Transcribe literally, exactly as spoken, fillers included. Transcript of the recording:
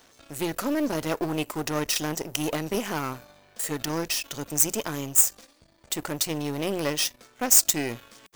Willkommen bei der Unico Deutschland GmbH. Für Deutsch drücken Sie die eins. To continue in English, press two.